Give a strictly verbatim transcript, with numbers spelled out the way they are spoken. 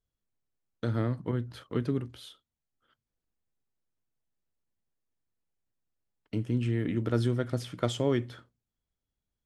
Aham, oito. Oito grupos. Entendi. E o Brasil vai classificar só oito.